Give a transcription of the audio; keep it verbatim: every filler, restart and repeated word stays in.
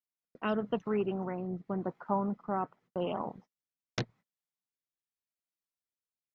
out of the breeding range when the cone crop fails.